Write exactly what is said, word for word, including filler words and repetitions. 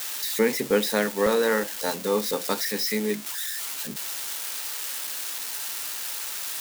Its principles are broader than those of accessible